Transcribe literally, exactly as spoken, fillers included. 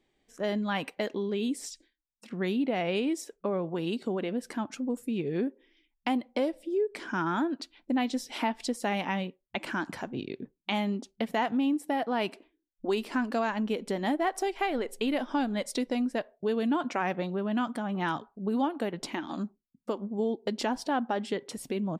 in like at least three days or a week or whatever's comfortable for you. And if you can't, then I just have to say I, I can't cover you. And if that means that like we can't go out and get dinner, that's okay. Let's eat at home. Let's do things that where we're not driving, where we're not going out. We won't go to town, but we'll adjust our budget to spend more